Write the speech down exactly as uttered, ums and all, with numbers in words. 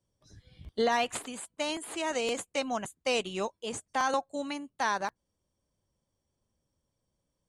La existencia de este monasterio está documentada